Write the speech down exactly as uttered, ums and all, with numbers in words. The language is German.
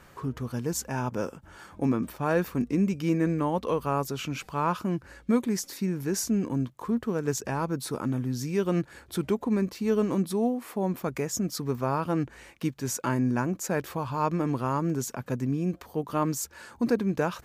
kulturelles Erbe, um im Fall von indigenen nordeurasischen Sprachen möglichst viel Wissen und kulturelles Erbe zu analysieren, zu dokumentieren und so vorm Vergessen zu bewahren, gibt es ein Langzeitvorhaben im Rahmen des Akademienprogramms unter dem Dach